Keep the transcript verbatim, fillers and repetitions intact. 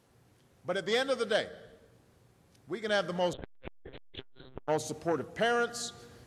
But at the end of the day, we can have the most, most supportive parents,